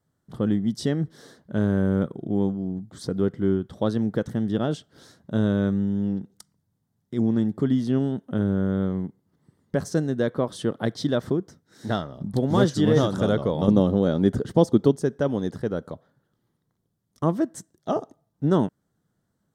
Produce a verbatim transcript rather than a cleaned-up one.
entre le huitième euh, ou, ou ça doit être le troisième ou quatrième virage euh, et où on a une collision. Euh, personne n'est d'accord sur à qui la faute. Non, non. Pour moi, moi je dirais. Moi, je suis très non, d'accord. Non, non, non, ouais, on est. Tr- je pense qu'autour de cette table, on est très d'accord. En fait, ah non.